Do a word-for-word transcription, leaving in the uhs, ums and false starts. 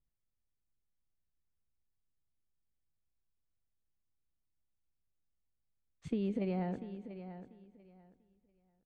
Sí, sería,